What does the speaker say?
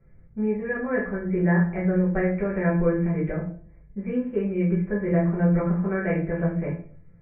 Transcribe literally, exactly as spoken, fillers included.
মিজোৰামৰ এখন জিলা এজন উপায়ুক্তৰ দ্বাৰা পৰিচালিত, যি সেই নিৰ্দিষ্ট জিলাখনৰ প্ৰশাসনৰ দায়িত্বত আছে।